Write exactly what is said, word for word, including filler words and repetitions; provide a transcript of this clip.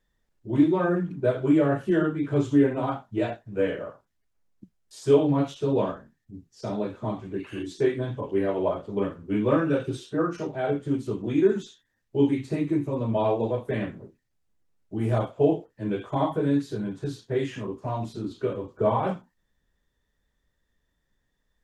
We learned that we are here because we are not yet there. Still much to learn. Sound like a contradictory statement, but we have a lot to learn. We learned that the spiritual attitudes of leaders will be taken from the model of a family. We have hope and the confidence and anticipation of the promises of God.